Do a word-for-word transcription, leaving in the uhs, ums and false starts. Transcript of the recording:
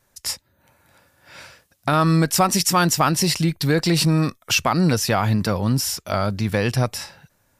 Ähm, mit zwanzig zweiundzwanzig liegt wirklich ein spannendes Jahr hinter uns. Äh, die Welt hat